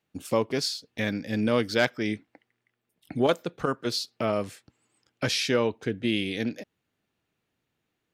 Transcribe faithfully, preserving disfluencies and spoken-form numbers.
and focus and, and know exactly what the purpose of a show could be. And